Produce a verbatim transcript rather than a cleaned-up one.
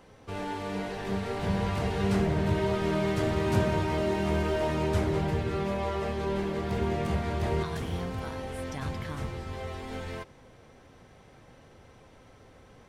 audio buzz dot com